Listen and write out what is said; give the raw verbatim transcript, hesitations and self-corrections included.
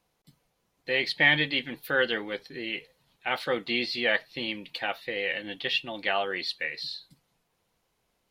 They expanded even further with the Aphrodisiac-themed cafe and additional gallery space.